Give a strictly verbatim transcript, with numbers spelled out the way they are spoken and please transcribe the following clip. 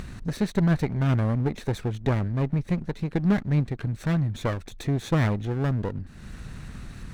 The systematic manner in which this was done made me think that he could not mean to confine himself to two sides of London.